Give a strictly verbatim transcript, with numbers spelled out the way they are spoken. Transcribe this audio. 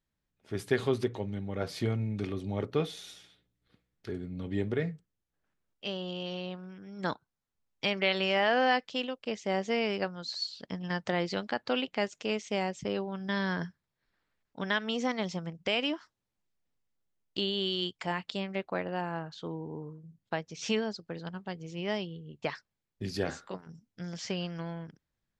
Festejos de conmemoración de los muertos de noviembre. Eh, no, en realidad aquí lo que se hace, digamos, en la tradición católica es que se hace una, una misa en el cementerio y cada quien recuerda a su fallecido, a su persona fallecida y ya. Y Es ya. como, mm, sí, no.